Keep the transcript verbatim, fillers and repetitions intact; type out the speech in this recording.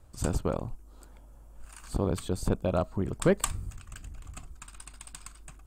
as well. So let's just set that up real quick.